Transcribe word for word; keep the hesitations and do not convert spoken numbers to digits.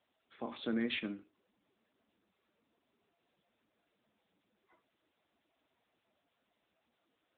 fascination.